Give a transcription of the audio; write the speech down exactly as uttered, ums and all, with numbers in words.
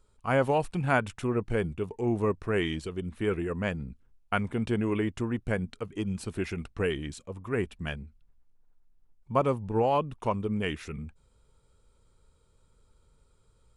I have often had to repent of over-praise of inferior men, and continually to repent of insufficient praise of great men. But of broad condemnation